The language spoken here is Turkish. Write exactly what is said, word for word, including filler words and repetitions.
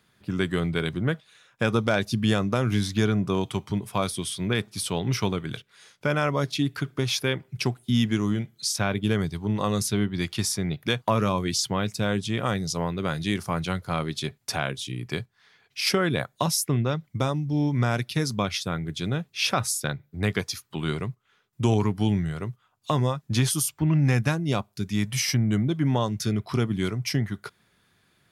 şekilde gönderebilmek. Ya da belki bir yandan rüzgarın da o topun falsosunda etkisi olmuş olabilir. Fenerbahçe ilk kırk beşte çok iyi bir oyun sergilemedi. Bunun ana sebebi de kesinlikle Arauz ve İsmail tercihi, aynı zamanda bence İrfan Can Kahveci tercihiydi. Şöyle, aslında ben bu merkez başlangıcını şahsen negatif buluyorum. Doğru bulmuyorum. Ama Jesus bunu neden yaptı diye düşündüğümde bir mantığını kurabiliyorum. Çünkü